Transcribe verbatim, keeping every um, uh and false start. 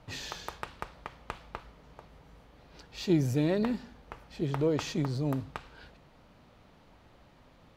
xn, x dois, x um,